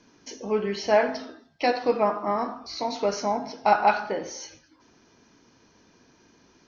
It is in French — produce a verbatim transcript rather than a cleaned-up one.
rue du Saltre, quatre-vingt-un, cent soixante à Arthès